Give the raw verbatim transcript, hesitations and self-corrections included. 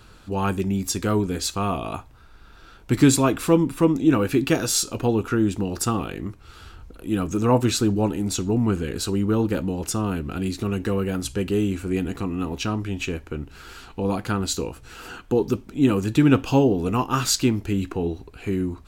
why they need to go this far. Because, like, from, from you know, if it gets Apollo Crews more time, you know, they're obviously wanting to run with it, so he will get more time, and he's going to go against Big E for the Intercontinental Championship and all that kind of stuff. But, the you know, they're doing a poll. They're not asking people who